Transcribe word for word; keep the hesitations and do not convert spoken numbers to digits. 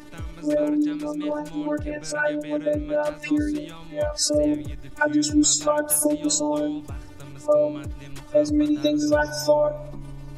Barcamız mehmon ki birga berilma jazosi yomon sevgida kuyulma barchasi yolg'on baxtimiz qimmatli muhabbatdan